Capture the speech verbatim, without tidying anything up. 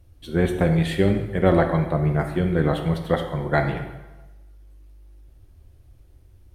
de esta emisión era la contaminación de las muestras con uranio.